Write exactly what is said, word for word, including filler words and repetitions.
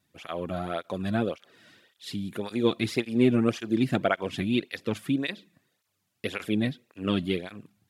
pues ahora condenados, si, como digo, ese dinero no se utiliza para conseguir estos fines, esos fines no llegan